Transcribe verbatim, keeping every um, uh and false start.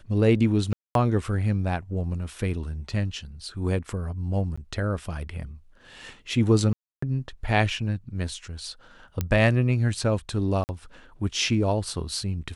Milady was no longer for him that woman of fatal intentions who had for a moment terrified him. She was an ardent, passionate mistress, abandoning herself to love, which she also seemed to